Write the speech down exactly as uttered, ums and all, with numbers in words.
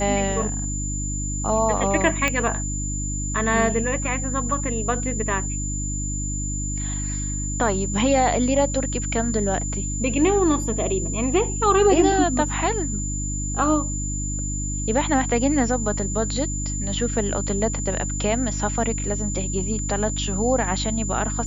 فهمك اه. برضه. اه. بس الفكره في آه. حاجه بقى، انا ايه. دلوقتي عايزه اظبط البادجت بتاعتي. طيب هي الليرة التركي بكام دلوقتي؟ بجنيه ونص تقريبا، يعني زي هي قريبه ايه جدا ده؟ من طب مصر. حلو. اه. يبقى احنا محتاجين نظبط البادجت، نشوف الاوتيلات هتبقى بكام. سفرك لازم تحجزيه تلات شهور عشان يبقى ارخص